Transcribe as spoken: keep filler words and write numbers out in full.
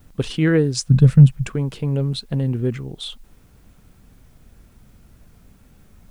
But here is the difference between kingdoms and individuals.